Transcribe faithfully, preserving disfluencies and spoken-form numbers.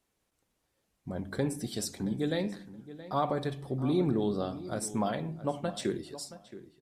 Mein künstliches Kniegelenk arbeitet problemloser als mein noch natürliches.